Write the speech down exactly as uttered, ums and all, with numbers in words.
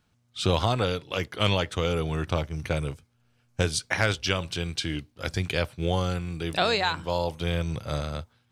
So Honda, like unlike Toyota, we were talking kind of has has jumped into I think F one. They've oh, been yeah. involved in. Uh,